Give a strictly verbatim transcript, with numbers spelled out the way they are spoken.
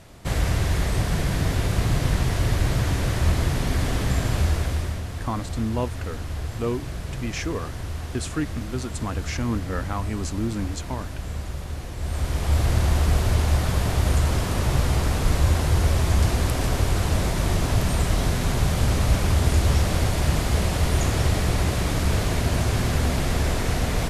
Coniston loved her, though, to be sure, his frequent visits might have shown her how he was losing his heart.